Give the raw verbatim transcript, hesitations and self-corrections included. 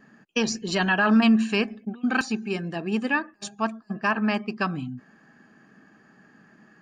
És generalment fet d'un recipient de vidre que es pot tancar hermèticament.